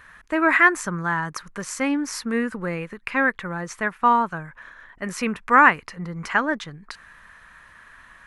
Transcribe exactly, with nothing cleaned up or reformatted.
They were handsome lads with the same smooth way that characterized their father, and seemed bright and intelligent.